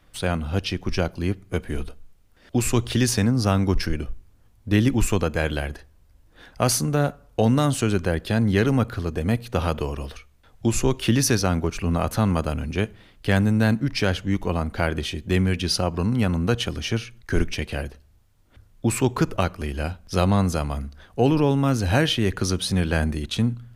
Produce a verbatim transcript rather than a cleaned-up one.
Sayan Haç'ı kucaklayıp öpüyordu. Uso kilisenin zangoçuydu. Deli Uso da derlerdi. Aslında ondan söz ederken yarım akıllı demek daha doğru olur. Uso kilise zangoçluğuna atanmadan önce kendinden üç yaş büyük olan kardeşi Demirci Sabro'nun yanında çalışır, körük çekerdi. Uso kıt aklıyla zaman zaman olur olmaz her şeye kızıp sinirlendiği için